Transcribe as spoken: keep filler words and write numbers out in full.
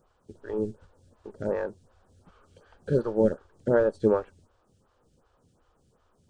green, and cayenne. Because of the water. Alright, that's too much.